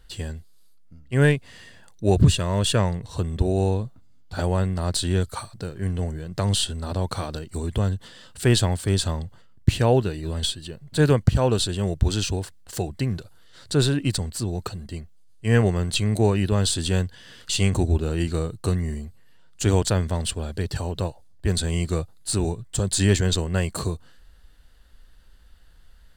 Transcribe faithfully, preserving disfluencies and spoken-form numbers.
天，因为我不想要像很多台湾拿职业卡的运动员，当时拿到卡的有一段非常非常飘的一段时间。这段飘的时间，我不是说否定的，这是一种自我肯定，因为我们经过一段时间辛辛苦苦的一个耕耘，最后绽放出来，被挑到，变成一个自我职业选手那一刻。